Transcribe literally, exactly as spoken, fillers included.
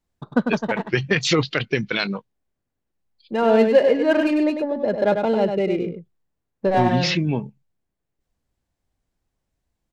Desperté súper temprano. No, es, es horrible cómo te atrapan las series. O sea, Durísimo.